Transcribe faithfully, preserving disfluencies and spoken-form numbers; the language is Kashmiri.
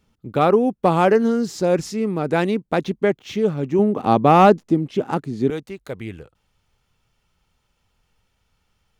گارو پہاڑن ہنٛز سٲرسی مٲدانی پچہِ پٮ۪ٹھ چھِ ہجونگ آباد، تِم چھِ اکھ زرٲعتی قبیلہٕ۔